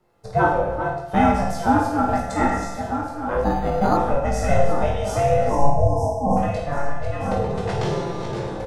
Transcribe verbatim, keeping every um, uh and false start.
Government fails its first public test. This is B B C's